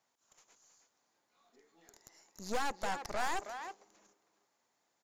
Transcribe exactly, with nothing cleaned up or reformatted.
Я так рад!